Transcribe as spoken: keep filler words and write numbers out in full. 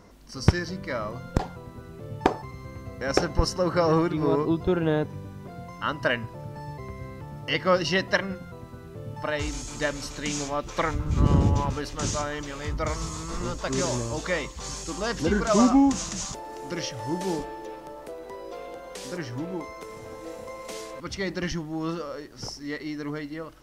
Co jsi říkal? Já jsem poslouchal hudbu. Ulturnet. Antrn. Jako, že trn... Prej jdem streamovat trn, no, aby jsme tady měli trn, no, tak jo, OK. Tohle je příprava. Drž hubu. Drž hubu. Drž hubu. Počkej, drž hubu je i druhý díl.